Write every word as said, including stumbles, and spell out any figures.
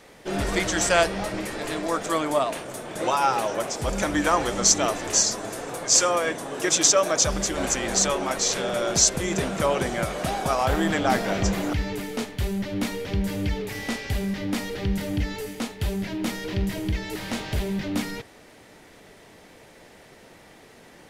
Feature set, it worked really well. Wow, what, what can be done with this stuff? It's, so it gives you so much opportunity and so much uh, speed in coding. Uh, well, I really like that.